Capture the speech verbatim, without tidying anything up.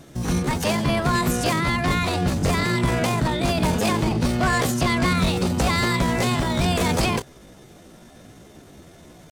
Tell me what's John riding, John the Revelator. Tell me what's John riding, John the Revelator.